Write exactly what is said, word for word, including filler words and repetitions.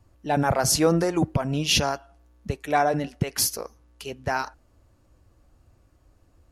La narración del Upanishad declara en el texto que Da.